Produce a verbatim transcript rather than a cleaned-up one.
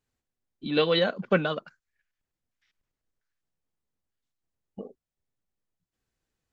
Y luego ya, pues nada.